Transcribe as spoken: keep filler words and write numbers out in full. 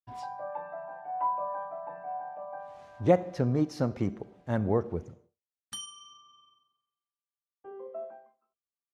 Get to meet some people and work with them.